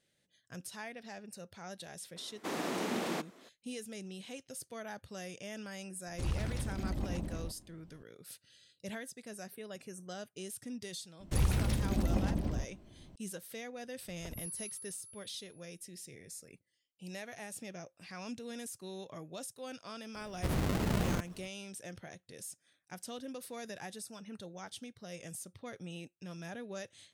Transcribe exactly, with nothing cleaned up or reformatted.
I'm tired of having to apologize for shit that I didn't do. He has made me hate the sport I play, and my anxiety every time I play goes through the roof. It hurts because I feel like his love is conditional based on how well I play. He's a fair weather fan and takes this sport shit way too seriously. He never asks me about how I'm doing in school or what's going on in my life beyond games and practice. I've told him before that I just want him to watch me play and support me no matter what,